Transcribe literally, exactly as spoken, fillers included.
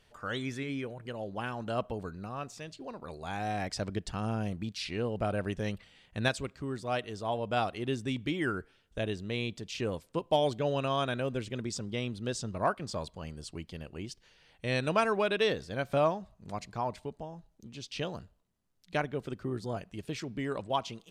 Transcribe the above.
crazy. You don't want to get all wound up over nonsense. You want to relax, have a good time, be chill about everything. And that's what Coors Light is all about. It is the beer that is made to chill. Football's going on. I know there's going to be some games missing, but Arkansas is playing this weekend at least. And no matter what it is, N F L, watching college football, you're just chilling. You got to go for the Coors Light, the official beer of watching